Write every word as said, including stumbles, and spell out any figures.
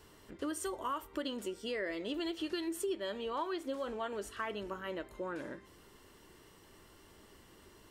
It was so off-putting to hear, and even if you couldn't see them, you always knew when one was hiding behind a corner.